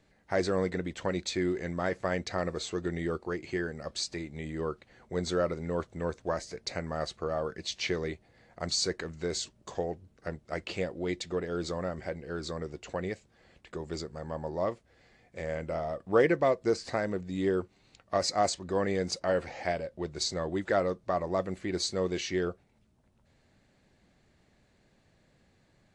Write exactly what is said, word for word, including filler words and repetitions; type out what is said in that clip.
Highs are only going to be twenty-two in my fine town of Oswego, New York, right here in upstate New York. Winds are out of the north-northwest at ten miles per hour. It's chilly. I'm sick of this cold. I'm, I can't wait to go to Arizona. I'm heading to Arizona the twentieth to go visit my mama love. And uh, right about this time of the year, us Oswegonians have had it with the snow. We've got about eleven feet of snow this year.